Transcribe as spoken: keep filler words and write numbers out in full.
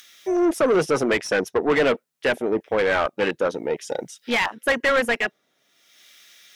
mm, some of this doesn't make sense, but we're going to definitely point out that it doesn't make sense. Yeah, it's like there was like a